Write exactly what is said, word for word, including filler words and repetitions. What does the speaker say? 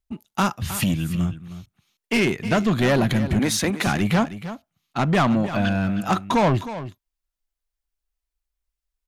a film. E dato che è la campionessa in carica, abbiamo ehm, accolto